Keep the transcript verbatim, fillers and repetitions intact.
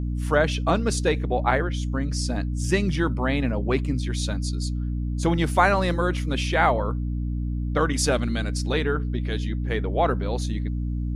fresh, unmistakable Irish Spring scent zings your brain and awakens your senses. So when you finally emerge from the shower, thirty-seven minutes later, because you pay the water bill so you can